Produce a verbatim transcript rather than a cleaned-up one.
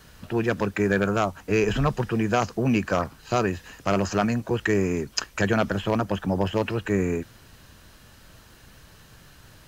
tuya, porque de verdad eh, es una oportunidad única, ¿sabes? Para los flamencos que, que haya una persona pues como vosotros que...